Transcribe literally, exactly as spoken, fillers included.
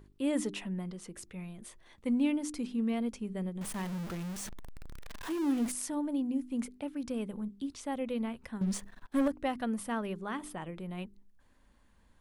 is a tremendous experience, the nearness to humanity that an asylum brings. I am learning so many new things every day that when each Saturday night comes, I look back on the Sally of last Saturday night